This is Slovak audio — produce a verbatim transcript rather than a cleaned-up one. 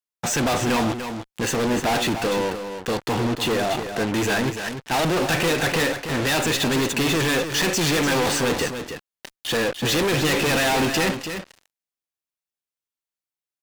seba v ňom. Mne sa veľmi páči to, to, to hnutie a ten dizajn. Alebo také, také viac ešte vedeckejšie, že všetci žijeme vo svete. Že žijeme v nejakej realite